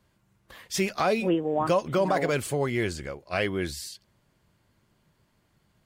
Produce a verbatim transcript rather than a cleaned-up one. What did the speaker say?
See, I go, going back about four years ago, I was